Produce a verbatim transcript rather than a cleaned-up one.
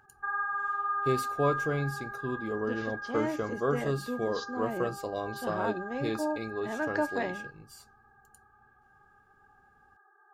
His quatrains include the original Persian verses for reference alongside his English translations.